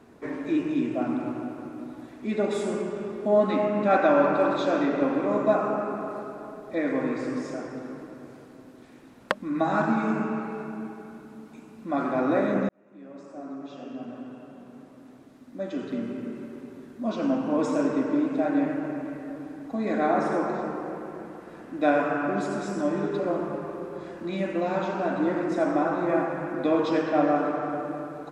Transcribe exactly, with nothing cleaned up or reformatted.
i Ivan. I dok su oni tada otrčali do groba, evo Isusa. Mariju, Magdaleni i ostalim ženama. Međutim, možemo postaviti pitanje koji je razlog da uskrsno jutro nije blažena djevica Marija dočekala